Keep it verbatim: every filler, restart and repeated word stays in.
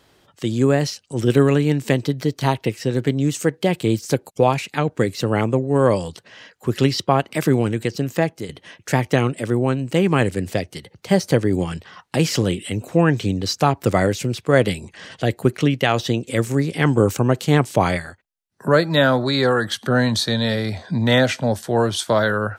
The U S literally invented the tactics that have been used for decades to quash outbreaks around the world. Quickly spot everyone who gets infected, track down everyone they might have infected, test everyone, isolate and quarantine to stop the virus from spreading, like quickly dousing every ember from a campfire. Right now, we are experiencing a national forest fire